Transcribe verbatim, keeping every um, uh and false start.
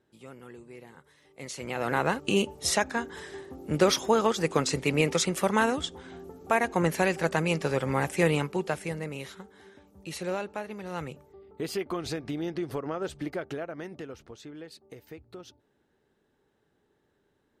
Yo no le hubiera enseñado nada y saca dos juegos de consentimientos informados para comenzar el tratamiento de hormonación y amputación de mi hija y se lo da al padre y me lo da a mí. Ese consentimiento informado explica claramente los posibles efectos